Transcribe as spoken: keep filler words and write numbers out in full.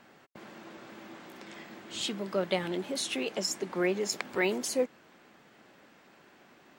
She will go down in history as the greatest brain surgeon